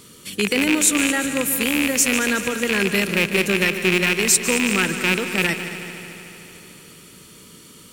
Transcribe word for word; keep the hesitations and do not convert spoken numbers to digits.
Y tenemos un largo fin de semana por delante, repleto de actividades con marcado carácter.